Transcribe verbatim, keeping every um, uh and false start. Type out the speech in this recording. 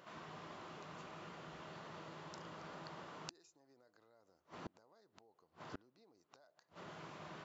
песня винограда давай боком любимый так